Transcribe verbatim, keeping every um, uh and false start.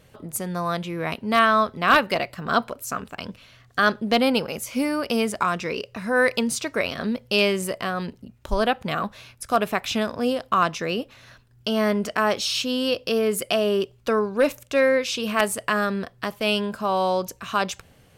It's in the laundry right now. Now I've got to come up with something. Um, but anyways, who is Audrey? Her Instagram is, um, pull it up now. It's called Affectionately Audrey. And uh, she is a thrifter. She has um, a thing called Hodge